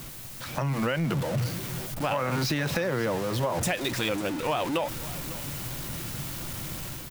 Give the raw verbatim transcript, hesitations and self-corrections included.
Unrenderable? Well, well, is he ethereal as well? Technically unrenderable. Well, not...